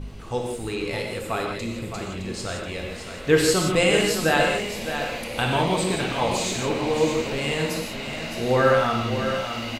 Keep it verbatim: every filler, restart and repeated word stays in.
hopefully, if I do continue this idea. There's some bands that I'm almost going to call snow globe bands, or um, or um,